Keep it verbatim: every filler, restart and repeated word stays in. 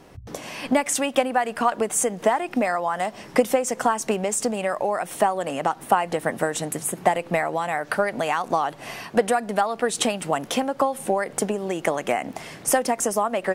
Next week, anybody caught with synthetic marijuana could face a Class B misdemeanor or a felony. About five different versions of synthetic marijuana are currently outlawed, but drug developers change one chemical for it to be legal again. So Texas lawmakers